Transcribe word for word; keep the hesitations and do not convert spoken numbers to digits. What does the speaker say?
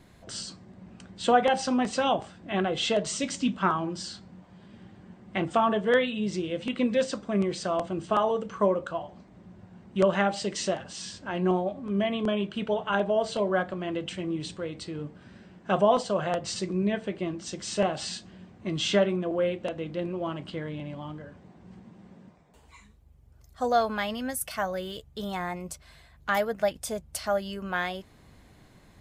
So I got some myself, and I shed sixty pounds and found it very easy. If you can discipline yourself and follow the protocol, you'll have success. I know many, many people I've also recommended Trim U Spray to have also had significant success in shedding the weight that they didn't want to carry any longer. Hello, my name is Kelly, and I would like to tell you my